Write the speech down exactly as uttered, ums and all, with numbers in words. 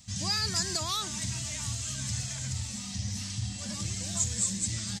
哇，轮到。